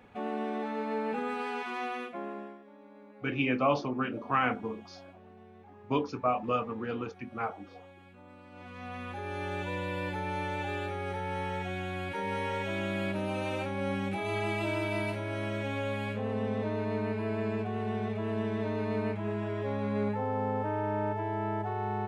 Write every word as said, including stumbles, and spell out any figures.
But he has also written crime books, books about love and realistic novels.